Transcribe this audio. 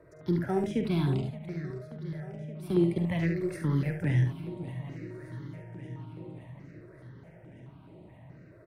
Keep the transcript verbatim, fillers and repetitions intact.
and calms you down so you can better control your breath.